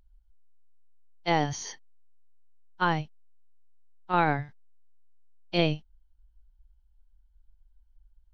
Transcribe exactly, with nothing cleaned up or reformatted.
S I R A